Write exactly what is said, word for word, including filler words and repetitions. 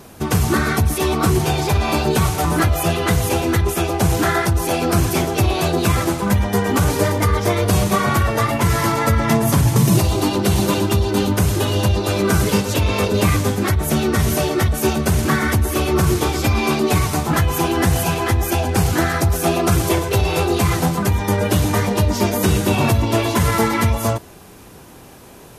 Maksimum движения, макси, макси, макси, максимум терпения. Можно даже не голодать. Мини, мини, мини, минимум лечения. Макси, макси, макси, максимум движения. Макси, макси, макси, максимум терпения. И поменьше сидеть, лежать.